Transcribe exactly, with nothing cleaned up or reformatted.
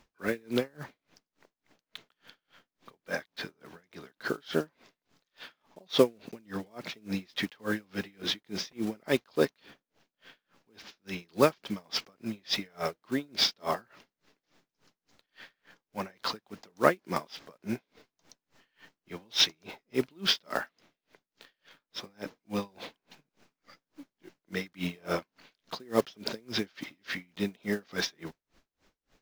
right in there. Go back to the regular cursor. Also, when you're watching these tutorial videos, you can see when I click with the left mouse button, you see a green star. When I click with the right mouse button, you will see a blue star. So that will maybe uh, clear up some things if you, if you didn't hear if I say